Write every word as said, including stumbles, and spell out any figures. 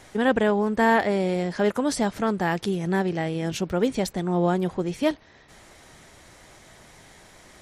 Primera pregunta, eh, Javier, ¿cómo se afronta aquí en Ávila y en su provincia este nuevo año judicial?